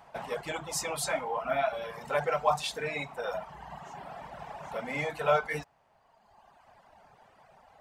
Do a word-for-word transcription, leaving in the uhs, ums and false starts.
Aquilo que ensina o Senhor, né? Entrar pela porta estreita, o caminho que leva a perdição.